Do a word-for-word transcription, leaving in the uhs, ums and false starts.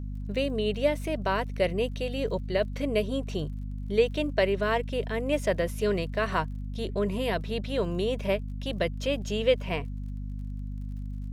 वे media से बात करने के लिए उपलब्ध नहीं थीं, लेकिन परिवार के अन्य सदस्यों ने कहा कि उन्हें अभी भी उम्मीद है कि बच्चे जीवित हैं।